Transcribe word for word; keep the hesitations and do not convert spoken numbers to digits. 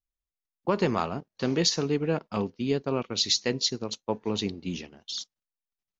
Guatemala també celebra el Dia de la Resistència dels Pobles Indígenes.